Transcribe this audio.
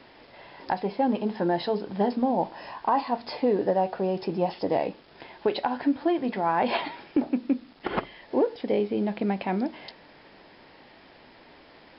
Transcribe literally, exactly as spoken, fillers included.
As they say on the infomercials, there's more. I have two that I created yesterday, which are completely dry. Whoops, Daisy knocking my camera.